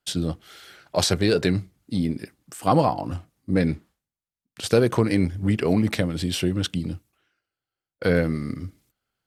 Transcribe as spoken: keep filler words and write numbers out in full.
sider, og serveret dem i en fremragende, men stadigvæk kun en read-only, kan man sige, søgemaskine. Øhm,